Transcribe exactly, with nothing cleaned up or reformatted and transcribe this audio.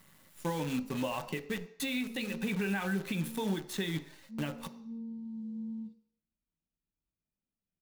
from the market. But do you think that people are now looking forward to, you know,